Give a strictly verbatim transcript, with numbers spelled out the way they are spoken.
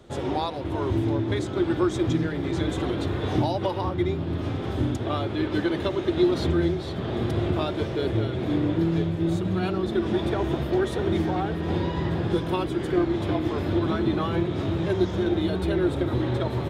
It's a model for, for basically reverse engineering these instruments. All mahogany. Uh, they're they're going to come with the Gila strings. Uh, the, the, the, the soprano is going to retail for four seventy-five. The concert's going to retail for four ninety-nine, and the, and the uh, tenor is going to retail for